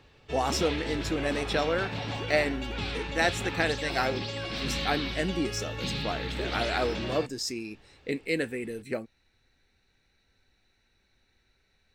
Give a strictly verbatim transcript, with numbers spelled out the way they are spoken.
blossom into an N H L er, and that's the kind of thing I would just, I'm envious of as a Flyers fan. I, I would love to see an innovative young